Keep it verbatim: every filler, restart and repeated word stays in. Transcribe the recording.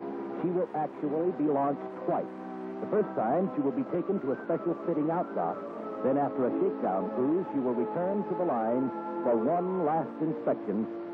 She will actually be launched twice. The first time, she will be taken to a special fitting out dock. Then after a shakedown cruise, she will return to the line for one last inspection